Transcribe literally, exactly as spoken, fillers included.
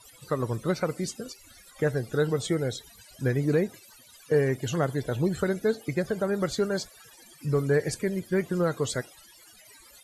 Estando con tres artistas que hacen tres versiones de Nick Drake, eh, que son artistas muy diferentes y que hacen también versiones donde es que Nick Drake tiene una cosa.